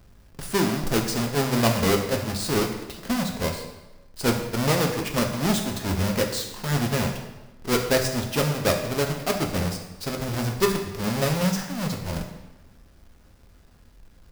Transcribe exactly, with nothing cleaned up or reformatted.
The fool takes in all the lumber of every sort that he comes across, so that the knowledge which might be useful to him gets crowded out, or at best is jumbled up with a lot of other things, so that he has a difficulty in laying his hands upon it.